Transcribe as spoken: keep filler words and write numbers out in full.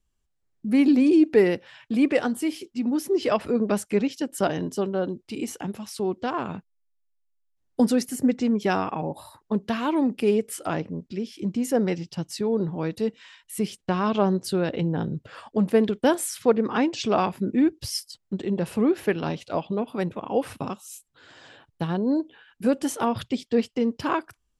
Wie Liebe. Liebe an sich, die muss nicht auf irgendwas gerichtet sein, sondern die ist einfach so da. Und so ist es mit dem Ja auch. Und darum geht es eigentlich in dieser Meditation heute, sich daran zu erinnern. Und wenn du das vor dem Einschlafen übst und in der Früh vielleicht auch noch, wenn du aufwachst, dann wird es auch dich durch den Tag